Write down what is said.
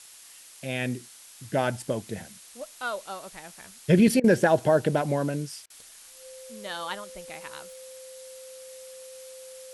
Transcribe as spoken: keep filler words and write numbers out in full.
and God spoke to him. Oh, oh, okay, okay. Have you seen the South Park about Mormons? No, I don't think I have.